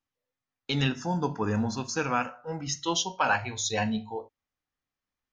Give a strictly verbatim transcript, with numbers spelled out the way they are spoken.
En el fondo podemos observar un vistoso paraje oceánico.